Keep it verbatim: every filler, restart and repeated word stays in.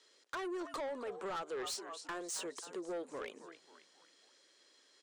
"I will call my brothers," answered the Wolverine.